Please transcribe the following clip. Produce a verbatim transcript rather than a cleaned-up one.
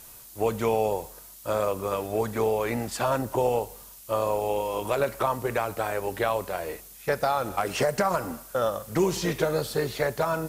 वो जो वो जो इंसान को गलत काम पे डालता है वो क्या होता है? शैतान। शैतान। दूसरी तरफ से शैतान